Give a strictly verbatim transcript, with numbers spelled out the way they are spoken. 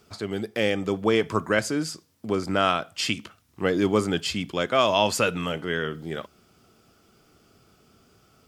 And, and the way it progresses was not cheap, right? It wasn't a cheap, like, oh, all of a sudden, like, they're, you know.